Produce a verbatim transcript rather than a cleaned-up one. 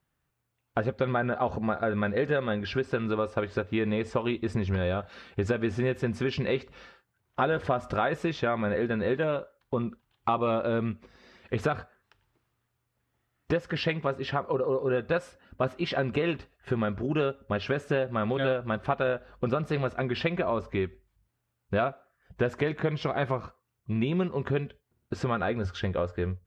Also ich habe dann meine, auch meine, also meine Eltern, meinen Geschwistern und sowas, habe ich gesagt, hier, nee, sorry, ist nicht mehr, ja. Ich sage, wir sind jetzt inzwischen echt alle fast dreißig, ja, meine Eltern älter und, aber ähm, ich sag, das Geschenk, was ich habe, oder, oder, oder das, was ich an Geld für meinen Bruder, meine Schwester, meine Mutter, ja. meinen Vater und sonst irgendwas an Geschenke ausgebe, ja, das Geld könnte ich doch einfach nehmen und könnte es für mein eigenes Geschenk ausgeben.